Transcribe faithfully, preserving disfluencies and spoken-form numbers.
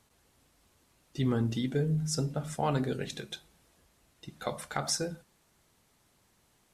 Die Mandibeln sind nach vorne gerichtet, die Kopfkapsel